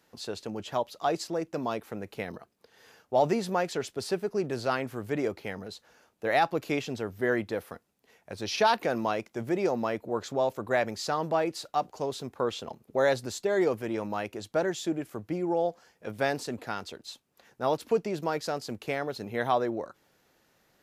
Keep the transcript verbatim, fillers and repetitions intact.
system, which helps isolate the mic from the camera. While these mics are specifically designed for video cameras, their applications are very different. As a shotgun mic, the video mic works well for grabbing sound bites up close and personal, whereas the stereo video mic is better suited for B-roll, events, and concerts. Now let's put these mics on some cameras and hear how they work.